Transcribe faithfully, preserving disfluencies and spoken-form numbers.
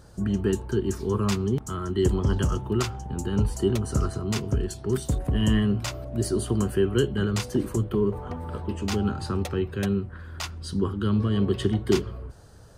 be better if orang ni uh, dia menghadap aku lah, and then still masalah sama, overexposed. And this is also my favourite. Dalam street photo, aku cuba nak sampaikan sebuah gambar yang bercerita.